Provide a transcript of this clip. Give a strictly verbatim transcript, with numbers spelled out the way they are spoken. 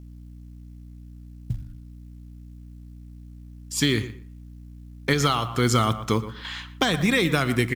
Sì, esatto, esatto. Beh, direi Davide che